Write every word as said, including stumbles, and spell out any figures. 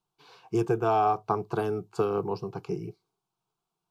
Je teda tam trend možno takej